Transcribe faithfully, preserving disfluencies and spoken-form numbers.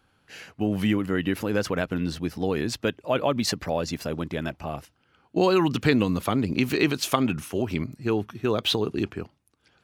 will view it very differently. That's what happens with lawyers. But I'd, I'd be surprised if they went down that path. Well, it'll depend on the funding. If if it's funded for him, he'll he'll absolutely appeal.